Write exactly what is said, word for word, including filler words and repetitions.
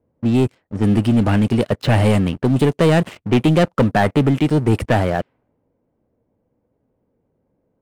ये जिंदगी निभाने के लिए अच्छा है या नहीं। तो मुझे लगता है यार डेटिंग ऐप कंपैटिबिलिटी तो देखता है यार।